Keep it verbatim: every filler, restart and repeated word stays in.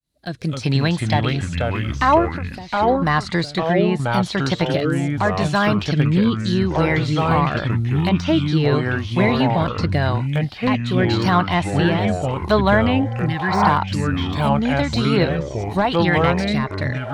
of continuing, of continuing studies. studies. Our professional master's degrees master's and certificates degrees are designed to meet you where you are and take you where you, where you want to go. At Georgetown S C S, the learning never stops, and neither do you. Write your next chapter.